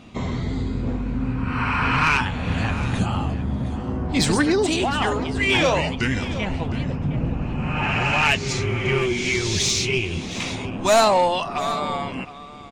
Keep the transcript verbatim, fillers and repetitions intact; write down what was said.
He's real? Wow, he's real! Damn. I can't believe it. What do you see? Well, um...